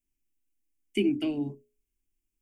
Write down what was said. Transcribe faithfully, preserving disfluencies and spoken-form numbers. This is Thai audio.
สิงโต